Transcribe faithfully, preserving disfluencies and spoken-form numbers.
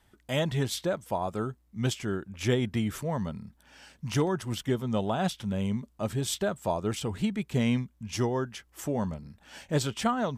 and his stepfather, Mister J D Foreman. George was given the last name of his stepfather, so he became George Foreman. As a child,